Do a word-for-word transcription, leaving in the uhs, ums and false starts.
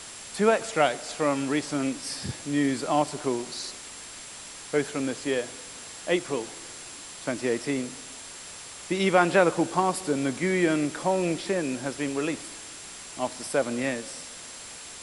Two extracts from recent news articles, both from this year. April twenty eighteen. The evangelical pastor Nguyen Kong Chin has been released after seven years.